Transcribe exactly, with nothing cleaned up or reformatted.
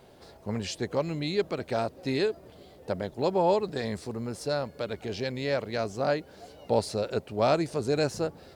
como Ministro da Economia, para que a A T também colabore, dê informação para que a G N R e a ASAI possa atuar e fazer essa